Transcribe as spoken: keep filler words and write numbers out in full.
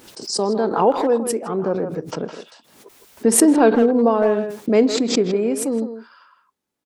sondern auch wenn sie andere betrifft. Wir sind halt nun mal menschliche Wesen